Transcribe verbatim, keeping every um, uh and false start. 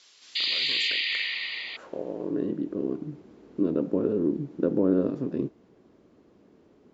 for many people [one] like the boiler room the boiler or something